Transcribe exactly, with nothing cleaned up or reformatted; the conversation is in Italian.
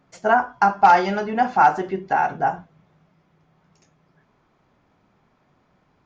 destra appaiono di una fase più tarda.